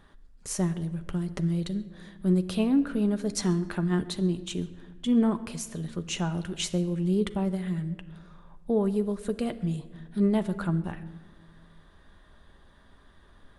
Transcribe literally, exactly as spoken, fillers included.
"Sadly," replied the maiden, "when the king and queen of the town come out to meet you, do not kiss the little child which they will lead by the hand, or you will forget me and never come back."